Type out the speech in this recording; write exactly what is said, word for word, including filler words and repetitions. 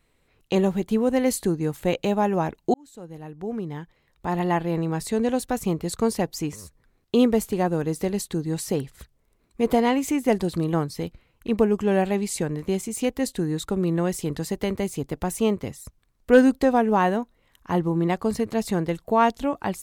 El objetivo del estudio fue evaluar uso de la albúmina para la reanimación de los pacientes con sepsis. Investigadores del estudio SAFE. Metaanálisis del dos mil once involucró la revisión de diecisiete estudios con mil novecientos setenta y siete pacientes. Producto evaluado: albúmina concentración del cuatro al